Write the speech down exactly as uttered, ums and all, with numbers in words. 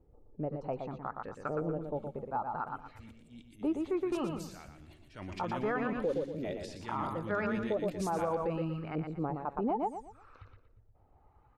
meditation practice. So I want to talk a bit about that. These two things are very important to me. Uh, they're very important to my well-being and to my happiness.